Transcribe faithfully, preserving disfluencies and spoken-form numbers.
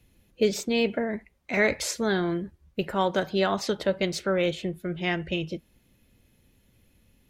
His neighbor, Eric Sloane, recalled that he also took inspiration from hand-painted.